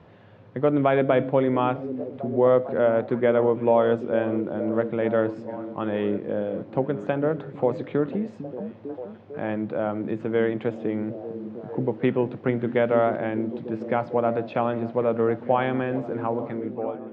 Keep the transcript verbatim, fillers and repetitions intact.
I got invited by Polymath to work uh, together with lawyers and, and regulators on a uh, token standard for securities. And um, it's a very interesting group of people to bring together and to discuss what are the challenges, what are the requirements, and how we can evolve.